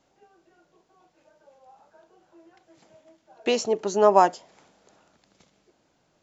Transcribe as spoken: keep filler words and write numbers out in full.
песни познавать